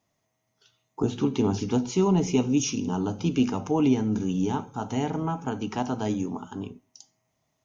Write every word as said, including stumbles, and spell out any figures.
Quest'ultima situazione si avvicina alla tipica poliandria paterna praticata dagli umani.